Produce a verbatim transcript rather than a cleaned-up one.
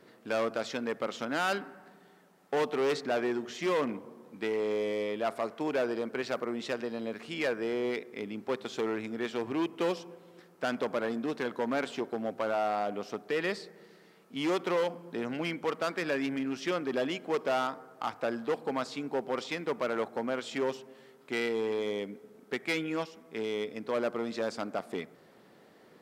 la dotación de personal, otro es la deducción de la factura de la empresa provincial de la energía del impuesto sobre los ingresos brutos, tanto para la industria, el comercio como para los hoteles. Y otro de los muy importantes es la disminución de la alícuota hasta el dos coma cinco por ciento para los comercios que, pequeños eh, en toda la provincia de Santa Fe.